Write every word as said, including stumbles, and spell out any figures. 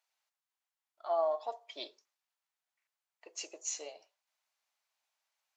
어 커피. 그치, 그치.